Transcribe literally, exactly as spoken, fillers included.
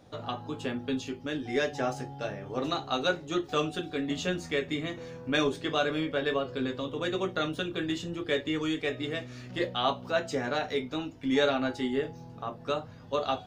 आपको चैंपियनशिप में लिया जा सकता है। वरना अगर जो टर्म्स एंड कंडीशंस कहती हैं, मैं उसके बारे में भी पहले बात कर लेता हूं। तो भाई देखो, टर्म्स एंड कंडीशन जो कहती है वो ये कहती है कि आपका चेहरा एकदम क्लियर आना चाहिए आपका, और आप